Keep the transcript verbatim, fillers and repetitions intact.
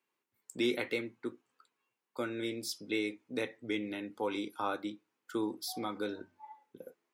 They attempt to convince Blake that Ben and Polly are the true smuggler.